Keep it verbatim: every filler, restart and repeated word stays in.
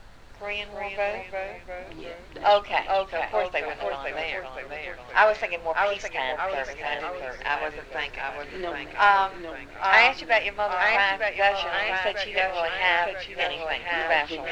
Greenwood Road? Yeah. Okay, okay. So of course they went on there. I was thinking more peacetime. I wasn't thinking. I wasn't thinking. Um, I asked you about your mother's life possession. You said she didn't really have anything special.